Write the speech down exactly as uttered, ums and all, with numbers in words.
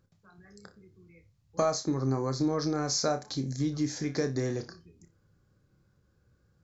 пасмурно, возможны осадки в виде фрикаделек.